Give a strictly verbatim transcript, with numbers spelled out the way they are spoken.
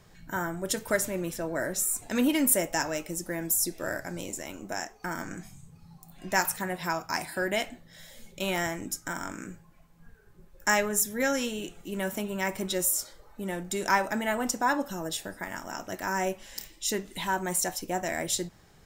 um, which of course made me feel worse. I mean, he didn't say it that way because Grimm's super amazing, but um, that's kind of how I heard it. And um, I was really, you know, thinking I could just, you know, do, I, I mean, I went to Bible college, for crying out loud. Like, I should have my stuff together. I should